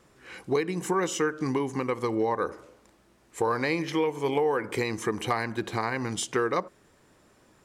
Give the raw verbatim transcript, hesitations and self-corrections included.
waiting for a certain movement of the water. For an angel of the Lord came from time to time and stirred up